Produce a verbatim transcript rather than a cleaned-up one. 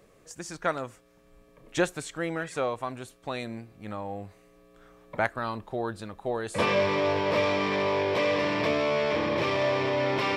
So this is kind of just the screamer, so if I'm just playing, you know, background chords in a chorus.